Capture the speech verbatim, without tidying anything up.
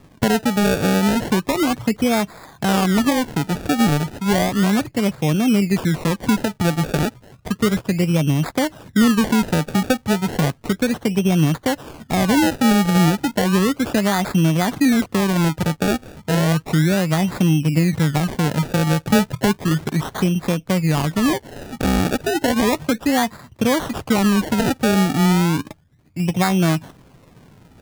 перейти до нашої теми, я б хотіла е, наголосити, що є номер телефону нуль вісімсот сімсот п'ятдесят чотириста дев'яносто, нуль вісімсот сімсот п'ятдесят чотириста дев'яносто. Е, ви можете нам дзвонити та ділитися вашими власними історіями про те, е, чи є у вашому будинку ваші особи птахів і з чим це пов'язано. Е, я б хотіла трошечки анонсувати буквально